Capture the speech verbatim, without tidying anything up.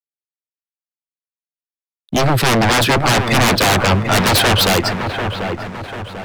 You can find the Raspberry Pi pin diagram at this website.